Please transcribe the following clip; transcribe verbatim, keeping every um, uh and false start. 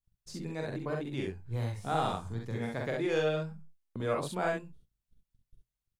si dengan adik-beradik dia. Yes, ha, betul. Dengan kakak dia, Amirah Osman,